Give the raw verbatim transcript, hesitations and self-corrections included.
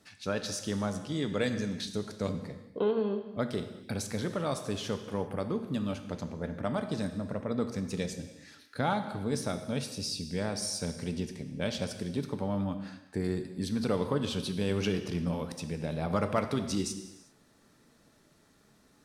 Человеческие мозги и брендинг – штука тонкая. Угу. Окей. Расскажи, пожалуйста, еще про продукт немножко, потом поговорим про маркетинг, но про продукт интересный. Как вы соотносите себя с кредитками? Да? Сейчас кредитку, по-моему, ты из метро выходишь, у тебя и уже и три новых тебе дали, а в аэропорту десять.